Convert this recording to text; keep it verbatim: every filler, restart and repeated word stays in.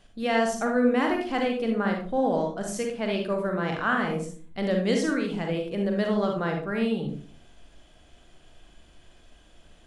Yes, a rheumatic headache in my pole, a sick headache over my eyes, and a misery headache in the middle of my brain.